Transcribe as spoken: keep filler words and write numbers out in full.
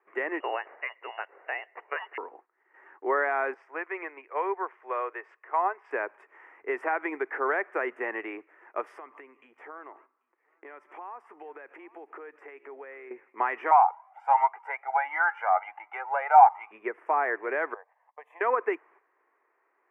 Whereas living in the overflow, this concept is having the correct identity of something eternal. You know, it's possible that people could take away my job. Someone could take away your job. You could get laid off. You could get fired, whatever. But you know what they